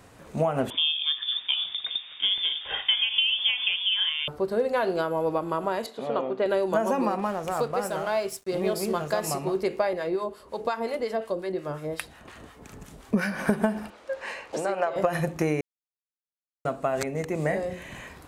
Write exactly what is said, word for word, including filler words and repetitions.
mwana poto winga nga mama mama est tout na côté na yo mama mama na za faut que ça nga expérience makasi ko te pa na yo au parrainé déjà combien de mariages non n'a pas été n'a parrainé mais